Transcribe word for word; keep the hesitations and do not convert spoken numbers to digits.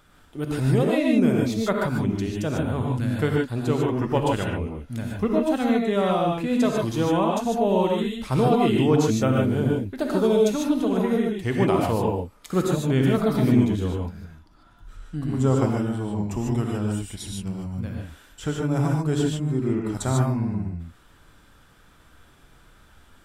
왜 당면에 있는 심각한 문제 있잖아요. 네. 그 단적으로 불법 촬영물. 네. 불법 촬영에 대한 피해자 구제와 처벌이 단호하게 이루어진다면은 일단 그거는 최우선적으로 해결이 되고 나서 그렇죠. 네, 생각할 수 있는 문제죠. 음. 그 문제와 관련해서 좋은 결이 할 수 있겠습니다만 네. 최근에 한국의 시민들을 가장